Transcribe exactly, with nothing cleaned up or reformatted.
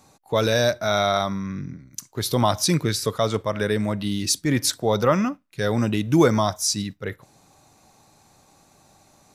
qual è um, questo mazzo. In questo caso parleremo di Spirit Squadron, che è uno dei due mazzi pre